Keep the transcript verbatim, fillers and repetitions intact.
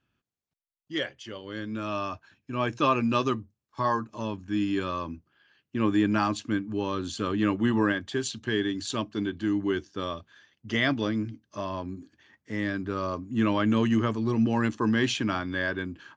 Yeah, Joe, and uh, you know, I thought another part of the um, you know, the announcement was, uh, you know, we were anticipating something to do with uh, gambling, um, and uh, you know, I know you have a little more information on that, and